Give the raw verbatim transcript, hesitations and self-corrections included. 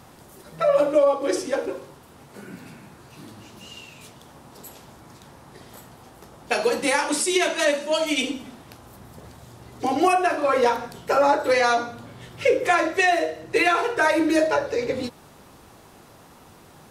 Kalau doa bersiap tak kau dia usia ke foi momon nak kau ya kalau tu ya hikai pe dia tak imbe tak te